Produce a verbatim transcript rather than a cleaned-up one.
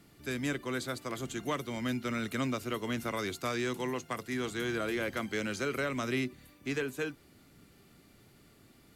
Este miércoles hasta las ocho y cuarto, momento en el que en Onda Cero comienza Radio Estadio con los partidos de hoy de la Liga de Campeones del Real Madrid y del Celta.